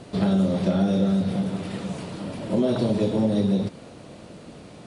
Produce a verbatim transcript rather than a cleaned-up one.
سبحانه وتعالى وما تنفقون إلا